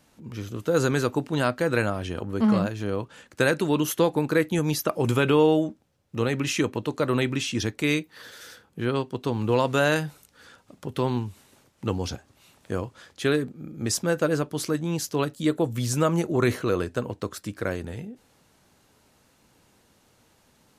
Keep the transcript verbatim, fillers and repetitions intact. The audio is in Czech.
že do té zemi zakopu nějaké drenáže obvykle, mm. že jo, které tu vodu z toho konkrétního místa odvedou do nejbližšího potoka, do nejbližší řeky, že jo, potom do Labe, potom do moře. Jo. Čili my jsme tady za poslední století jako významně urychlili ten odtok z té krajiny.